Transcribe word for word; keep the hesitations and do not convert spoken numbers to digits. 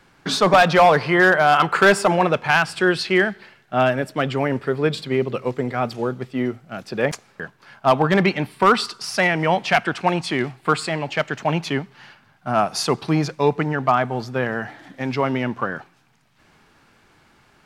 We're so glad you all are here. Uh, I'm Chris. I'm one of the pastors here, uh, and it's my joy and privilege to be able to open God's Word with you uh, today. Uh, we're going to be in First Samuel chapter twenty-two. First Samuel chapter twenty-two. Uh, so please open your Bibles there and join me in prayer.